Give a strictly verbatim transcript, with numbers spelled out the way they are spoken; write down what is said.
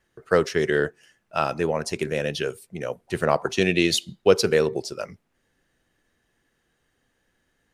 pro trader, uh, they want to take advantage of, you know, different opportunities. What's available to them?